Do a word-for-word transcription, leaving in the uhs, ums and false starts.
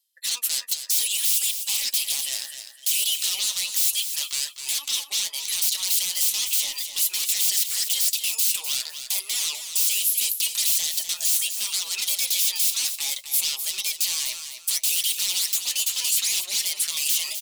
comfort, so you sleep better together. J D Power ranks Sleep Number number one in customer satisfaction with mattresses purchased in-store. And now, save fifty percent on the Sleep Number limited edition smart bed for a limited time. For J D Power twenty twenty-three award information,